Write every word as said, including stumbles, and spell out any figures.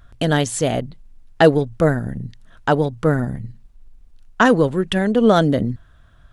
And I said, I will burn, I will burn. I will return to London.